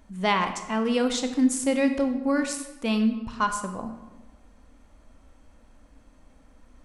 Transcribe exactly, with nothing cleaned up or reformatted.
That Alyosha considered the worst thing possible.